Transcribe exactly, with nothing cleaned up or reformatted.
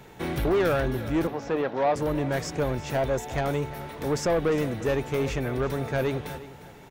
We are in the beautiful city of Roswell, New Mexico in Chavez County, and we're celebrating the dedication and ribbon cutting